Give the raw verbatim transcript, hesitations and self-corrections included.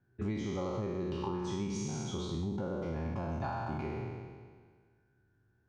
Servito dalla fede del collezionista, sostenuta da finalità didattiche.